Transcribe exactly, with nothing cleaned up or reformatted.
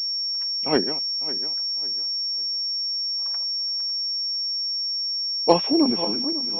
はいはいはいはいはいはい。あ、そうなんですね。